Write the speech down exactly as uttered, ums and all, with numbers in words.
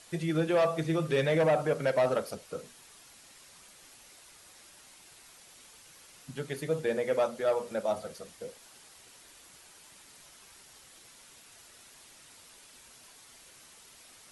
की चीज है जो आप किसी को देने के बाद भी अपने पास रख सकते हो, जो किसी को देने के बाद भी आप अपने पास रख सकते हो।